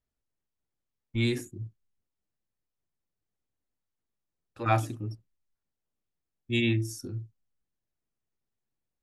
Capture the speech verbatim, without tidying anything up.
Isso, clássicos. Isso.